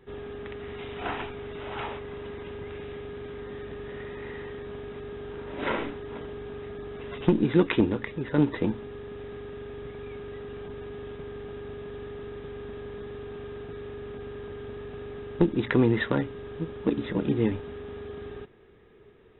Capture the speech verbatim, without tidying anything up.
He's looking, look, he's hunting. He's coming this way. What are you, what are you doing?